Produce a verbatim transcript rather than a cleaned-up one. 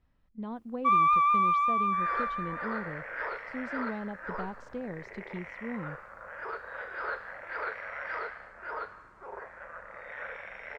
Not waiting to finish setting her kitchen in order, Susan ran up the back stairs to Keith's room.